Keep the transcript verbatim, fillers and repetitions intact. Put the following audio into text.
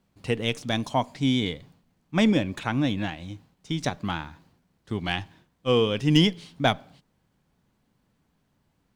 เท็ดเอ็กซ์ Bangkok ที่ไม่เหมือนครั้งไหนๆที่จัดมาถูกไหมเออทีนี้แบบ